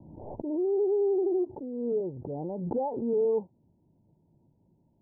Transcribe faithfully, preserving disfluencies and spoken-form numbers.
He is gonna get you.